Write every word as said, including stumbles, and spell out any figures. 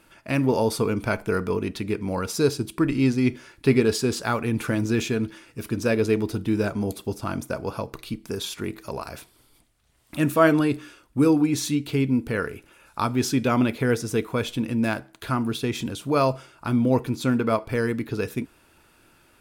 and will also impact their ability to get more assists. It's pretty easy to get assists out in transition. If Gonzaga is able to do that multiple times, that will help keep this streak alive. And finally, will we see Caden Perry? Obviously, Dominic Harris is a question in that conversation as well. I'm more concerned about Perry because I think